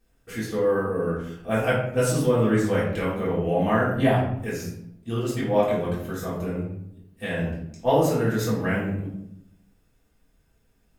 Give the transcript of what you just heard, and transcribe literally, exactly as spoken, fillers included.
grocery store, or I, I, this is one of the reasons why I don't go to Walmart. Yeah. Is you'll just be walking looking for something, and all of a sudden there's just some random